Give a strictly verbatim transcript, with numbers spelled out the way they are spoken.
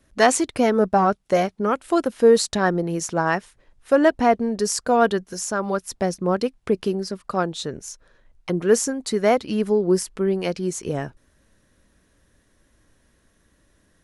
Thus it came about that, not for the first time in his life, Philip Hadden discarded the somewhat spasmodic prickings of conscience, and listened to that evil whispering at his ear.